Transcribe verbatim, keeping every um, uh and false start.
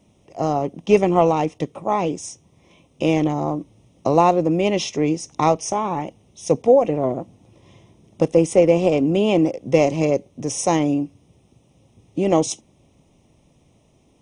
uh, given her life to Christ. And um, a lot of the ministries outside supported her. But they say they had men that had the same, you know,